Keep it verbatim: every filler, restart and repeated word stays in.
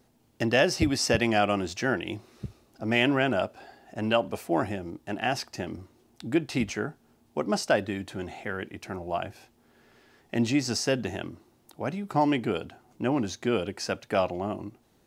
And as he was setting out on his journey, a man ran up and knelt before him and asked him, "Good teacher, what must I do to inherit eternal life?" And Jesus said to him, "Why do you call me good? No one is good except God alone.